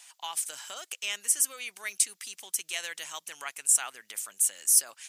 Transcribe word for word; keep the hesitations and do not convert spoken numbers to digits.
off the hook. And this is where we bring two people together to help them reconcile their differences. So